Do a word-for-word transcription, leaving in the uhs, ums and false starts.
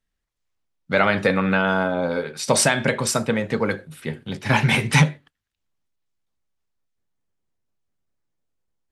Veramente non... eh, sto sempre e costantemente con le cuffie, letteralmente.